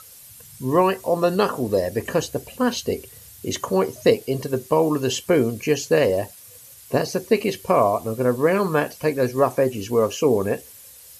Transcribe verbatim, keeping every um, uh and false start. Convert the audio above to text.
right on the knuckle there, because the plastic is quite thick into the bowl of the spoon just there. That's the thickest part, and I'm going to round that to take those rough edges where I've sawn it.